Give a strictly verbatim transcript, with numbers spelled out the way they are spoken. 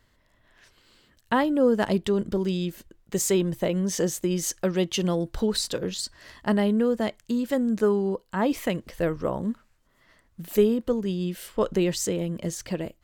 I know that I don't believe the same things as these original posters, and I know that even though I think they're wrong, they believe what they are saying is correct.